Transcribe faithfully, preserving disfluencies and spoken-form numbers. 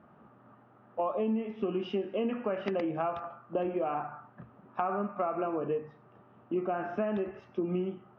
or any solution, any question that you have that you are having problem with it, you can send it to me